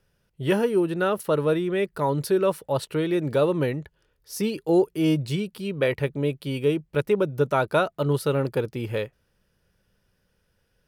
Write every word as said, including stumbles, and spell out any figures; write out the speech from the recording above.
यह योजना फरवरी में council of Australian government, COAG की बैठक में की गई प्रतिबद्धता का अनुसरण करती है।